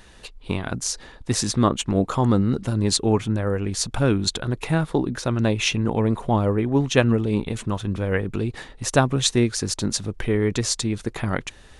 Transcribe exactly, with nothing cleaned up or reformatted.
He adds, "This is much more common than is ordinarily supposed, and a careful examination or inquiry will generally, if not invariably, establish the existence of a periodicity of the character."